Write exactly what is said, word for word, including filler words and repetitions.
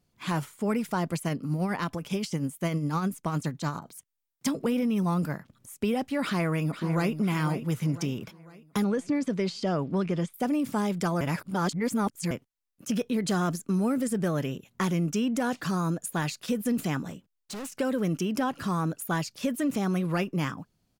have forty-five percent more applications than non-sponsored jobs. Don't wait any longer. Speed up your hiring, hiring right now right, with Indeed. Right, right. And listeners of this show will get a seventy-five dollars to get your jobs more visibility at Indeed.com slash kids and family. Just go to Indeed.com slash kids and family right now